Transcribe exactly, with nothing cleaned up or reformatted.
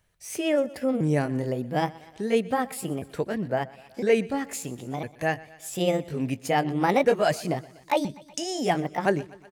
ꯁꯦꯜ-ꯊꯨꯝ ꯌꯥꯝꯅ ꯂꯩꯕ ꯂꯩꯕꯥꯛꯁꯤꯡꯅ ꯊꯣꯛꯍꯟꯕ ꯂꯩꯕꯥꯛꯁꯤꯡꯒꯤ ꯃꯔꯛꯇ ꯁꯦꯜ-ꯊꯨꯝꯒꯤ ꯆꯥꯡ ꯃꯥꯟꯅꯗꯕ ꯑꯁꯤꯅ ꯑꯩ ꯏ ꯌꯥꯝꯅ ꯀꯥꯍꯜꯂꯤ꯫